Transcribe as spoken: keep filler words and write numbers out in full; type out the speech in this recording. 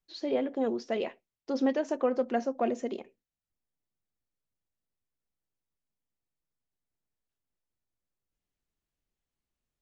Eso sería lo que me gustaría. ¿Tus metas a corto plazo cuáles serían?